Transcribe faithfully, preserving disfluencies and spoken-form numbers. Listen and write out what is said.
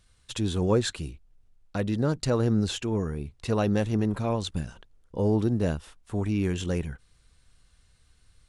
to Zawoyski. I did not tell him the story till I met him in Carlsbad, old and deaf, forty years later.